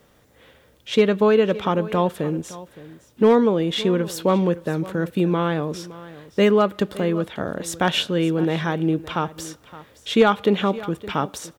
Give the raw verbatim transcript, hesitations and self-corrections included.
She had avoided a pod of dolphins. Normally, she would have swum with them for a few miles. They loved to play with her, especially when they had new pups. She often helped with pups,